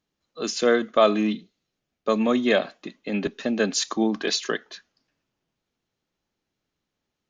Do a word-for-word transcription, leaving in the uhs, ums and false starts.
is served by the Balmoea Independent School District.